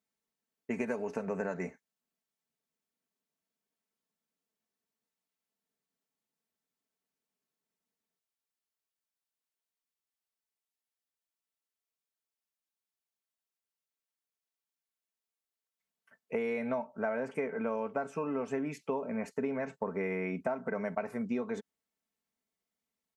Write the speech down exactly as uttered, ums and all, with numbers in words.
¿Y qué te gusta entonces a ti? Eh, no, la verdad es que los Dark Souls los he visto en streamers porque y tal, pero me parecen, tío, que